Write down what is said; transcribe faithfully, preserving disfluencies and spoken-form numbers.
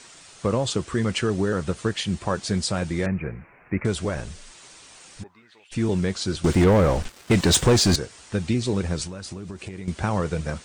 But also premature wear of the friction parts inside the engine, because when the diesel fuel mixes with the oil, it displaces it. The diesel it has less lubricating power than the